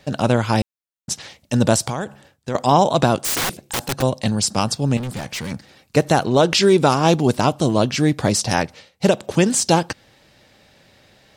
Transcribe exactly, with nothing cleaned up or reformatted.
and other high brands. And the best part? They're all about safe, ethical, and responsible manufacturing. Get that luxury vibe without the luxury price tag. Hit up quince dot com.